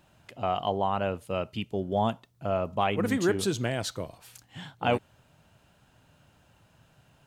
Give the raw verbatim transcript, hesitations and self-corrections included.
uh, a lot of uh, people want uh, Biden. What if he to, rips his mask off? I.